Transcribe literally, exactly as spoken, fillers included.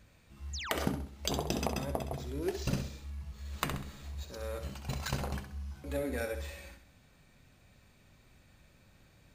Add juice. So there we got it.